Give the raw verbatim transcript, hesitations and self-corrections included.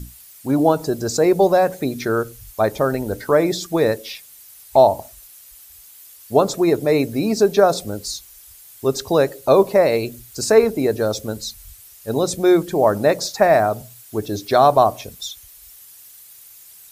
We want to disable that feature by turning the tray switch off. Once we have made these adjustments, let's click OK to save the adjustments, and let's move to our next tab, which is Job Options.